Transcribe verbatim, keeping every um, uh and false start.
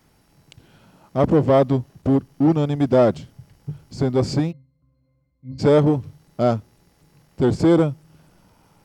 Aprovado por unanimidade. Sendo assim, encerro a terceira